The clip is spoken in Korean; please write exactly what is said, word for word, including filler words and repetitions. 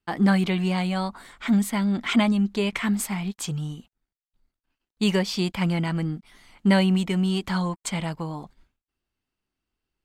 너희를 위하여 항상 하나님께 감사할지니 이것이 당연함은 너희 믿음이 더욱 자라고